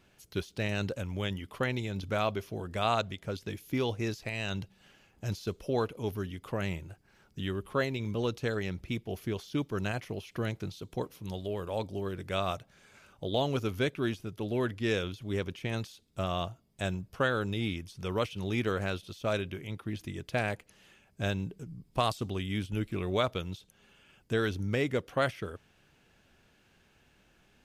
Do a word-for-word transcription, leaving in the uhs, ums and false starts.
to stand. And when Ukrainians bow before God because they feel his hand and support over Ukraine, the Ukrainian military and people feel supernatural strength and support from the Lord. All glory to God. Along with the victories that the Lord gives, we have a chance uh, and prayer needs. The Russian leader has decided to increase the attack and possibly use nuclear weapons. There is mega pressure.